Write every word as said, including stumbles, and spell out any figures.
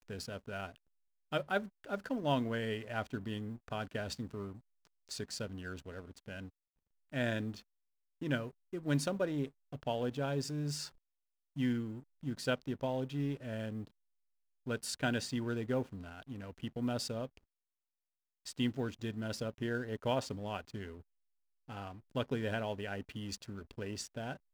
this, F that. I, I've I've come a long way after being podcasting for six, seven years, whatever it's been. And, you know, it, when somebody apologizes, you you accept the apology and let's kind of see where they go from that. You know, people mess up. Steamforge did mess up here. It cost them a lot too. Um, luckily, they had all the I Ps to replace that